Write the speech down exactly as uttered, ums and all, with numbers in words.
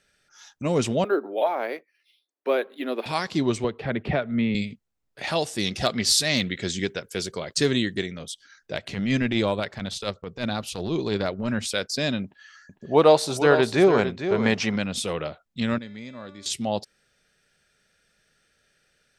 And I always wondered why, but you know, the hockey was what kind of kept me healthy and kept me sane, because you get that physical activity, you're getting those, that community, all that kind of stuff. But then absolutely that winter sets in, and what else is what there else to do there in to do Bemidji, Minnesota? You know what I mean? Or these small